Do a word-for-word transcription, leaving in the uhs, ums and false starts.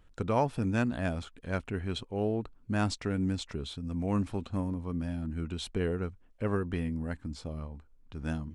Godolphin then asked after his old master and mistress in the mournful tone of a man who despaired of ever being reconciled to them.